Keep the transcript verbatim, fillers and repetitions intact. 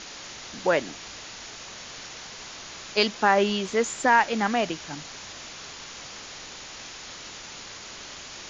Bueno, el país está en América.